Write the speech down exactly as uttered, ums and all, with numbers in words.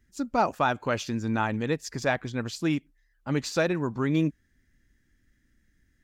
It's about five questions in nine minutes because hackers never sleep. I'm excited. We're bringing